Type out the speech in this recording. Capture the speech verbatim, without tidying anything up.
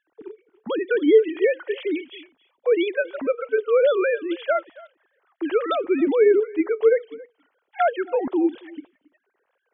Monitoria evidente é seguinte. Orientação da professora Leslie Chaves. O Jornal do Limoeiro fica por aqui. Rádio Ponto U F S C.